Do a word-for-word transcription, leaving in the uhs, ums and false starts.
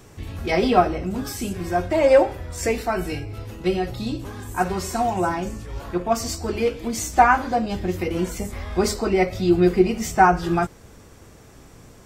E aí, olha, é muito simples, até eu sei fazer. Venho aqui, adoção online, eu posso escolher o estado da minha preferência, vou escolher aqui o meu querido estado de Mato